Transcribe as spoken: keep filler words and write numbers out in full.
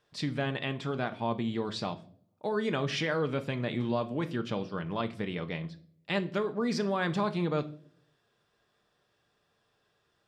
to then enter that hobby yourself. Or, you know, share the thing that you love with your children, like video games. And the reason why I'm talking about